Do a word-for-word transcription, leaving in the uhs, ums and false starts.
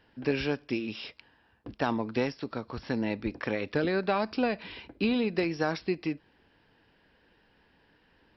držati ih tamo gdje su kako se ne bi kretali odatle ili da ih zaštiti